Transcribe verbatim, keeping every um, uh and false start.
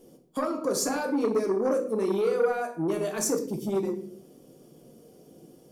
holko saabi nder wuro ina yeewa ñande aset kikiiɗe